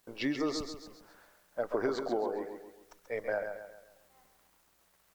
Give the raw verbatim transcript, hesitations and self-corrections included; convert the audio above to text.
In Jesus and for his glory, amen.